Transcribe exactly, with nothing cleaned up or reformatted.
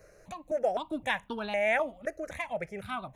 ก็กูบอกว่ากูกักตัวแล้วแล้วกูจะแค่ออกไปกินข้าวกับ